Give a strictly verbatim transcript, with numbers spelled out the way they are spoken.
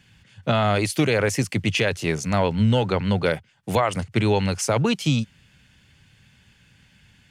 Э, история российской печати знала много-много важных переломных событий.